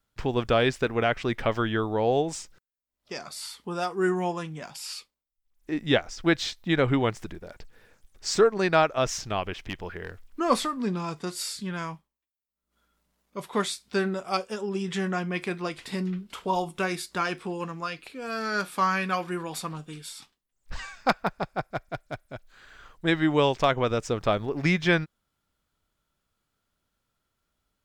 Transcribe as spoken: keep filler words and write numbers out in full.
pool of dice that would actually cover your rolls. Yes, without re-rolling, yes. Yes, which, you know, who wants to do that? Certainly not us snobbish people here. No, certainly not. That's, you know... Of course, then uh, at Legion, I make it like ten, twelve dice die pool, and I'm like, uh, fine, I'll re-roll some of these. Maybe we'll talk about that sometime. Legion...